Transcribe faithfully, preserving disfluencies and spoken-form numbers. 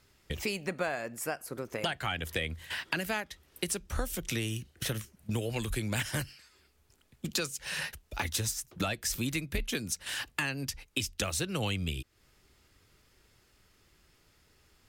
Feed the birds, that sort of thing. That kind of thing. And in fact, it's a perfectly sort of normal-looking man. just, I just like feeding pigeons. And it does annoy me.